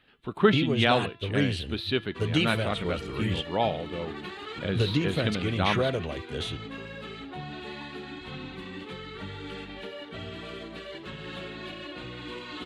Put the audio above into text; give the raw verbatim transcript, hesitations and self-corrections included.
For Christian Yelich specifically, I'm not talking about the team overall, though. As, the defense as getting shredded like this.